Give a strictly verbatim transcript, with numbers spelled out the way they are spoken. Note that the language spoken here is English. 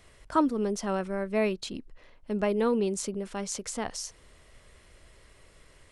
Compliments, however, are very cheap, and by no means signify success.